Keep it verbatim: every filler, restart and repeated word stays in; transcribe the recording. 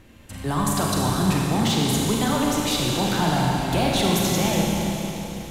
Last up to one hundred washes without losing shape or color. Get yours today.